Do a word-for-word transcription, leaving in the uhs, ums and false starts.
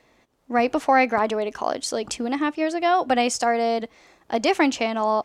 right before I graduated college, so like two and a half years ago, but I started a different channel